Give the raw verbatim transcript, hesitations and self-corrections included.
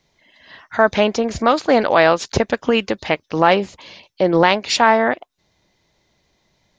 Her paintings, mostly in oils, typically depict life in Lancashire